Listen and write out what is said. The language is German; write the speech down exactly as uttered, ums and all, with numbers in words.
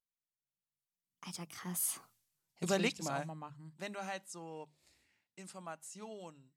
Alter, krass. Jetzt Überleg mal, mal wenn du halt so Informationen